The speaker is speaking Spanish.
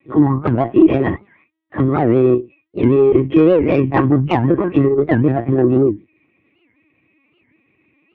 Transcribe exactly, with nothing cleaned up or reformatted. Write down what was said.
como la idea, como de que está buscando porque también va a tener